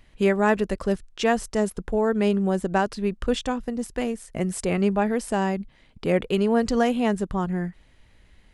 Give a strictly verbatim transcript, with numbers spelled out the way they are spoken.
He arrived at the cliff just as the poor maiden was about to be pushed off into space, and standing by her side, dared anyone to lay hands upon her.